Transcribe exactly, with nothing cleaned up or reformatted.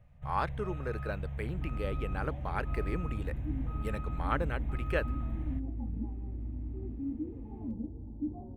Art ரூம்ல இருக்கிற அந்த பெயிண்டிங்கை என்னால பார்க்கவே முடியல. எனக்கு மாடர்ன் ஆர்ட் பிடிக்காது.